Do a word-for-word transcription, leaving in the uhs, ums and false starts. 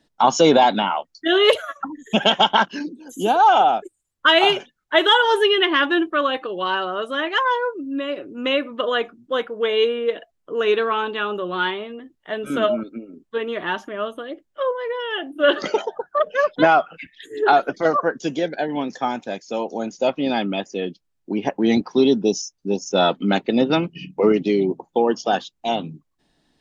I'll say that now. Really? Yeah. I uh, I thought it wasn't gonna happen for like a while. I was like, oh, may, maybe, but like like way later on down the line. And so mm-hmm. when you asked me, I was like, oh my god. Now, uh, for, for to give everyone context, so when Stephanie and I messaged, we ha- we included this this uh, mechanism where we do forward slash N.